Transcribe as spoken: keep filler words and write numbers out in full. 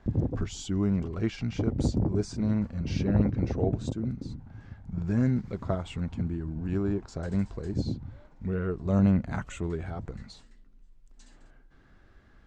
pursuing relationships, listening, and sharing control with students, then the classroom can be a really exciting place where learning actually happens.